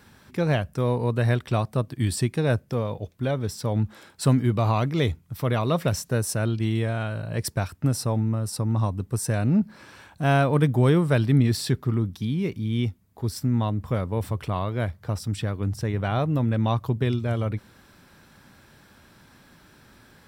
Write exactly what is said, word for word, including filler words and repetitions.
Og, og det er helt klart at usikkerhet oppleves som, som ubehagelig for de aller fleste, selv de eh, ekspertene som, som hadde på scenen. Eh, og det går jo veldig mye psykologi i hvordan man prøver å forklare hva som skjer rundt seg i verden, om det er makrobildet eller det